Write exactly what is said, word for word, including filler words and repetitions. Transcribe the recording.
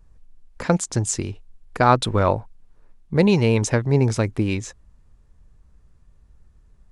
Constancy, God's will. Many names have meanings like these.